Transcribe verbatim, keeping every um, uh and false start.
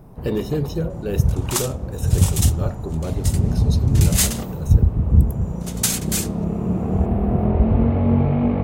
En esencia, la estructura es rectangular con varios anexos en la parte trasera.